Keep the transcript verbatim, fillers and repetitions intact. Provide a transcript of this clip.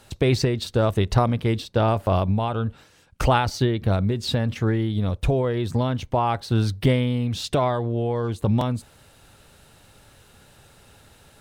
space age stuff, the atomic age stuff, uh, modern, classic, uh, mid-century, you know, toys, lunch boxes, games, Star Wars, the months.